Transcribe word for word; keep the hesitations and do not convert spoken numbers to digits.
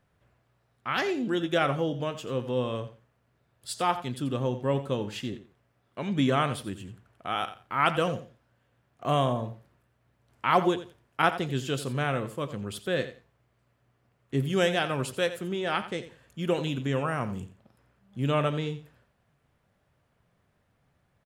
I ain't really got a whole bunch of uh stock into the whole bro code shit. I'm gonna be honest with you. I I don't. Um, I would. I think it's just a matter of fucking respect. If you ain't got no respect for me, I can't. You don't need to be around me. You know what I mean?